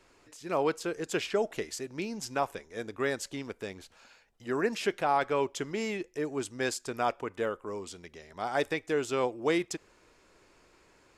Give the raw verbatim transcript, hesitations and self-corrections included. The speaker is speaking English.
It's, you know, it's a it's a showcase. It means nothing in the grand scheme of things. You're in Chicago. To me, it was missed to not put Derrick Rose in the game. I, I think there's a way to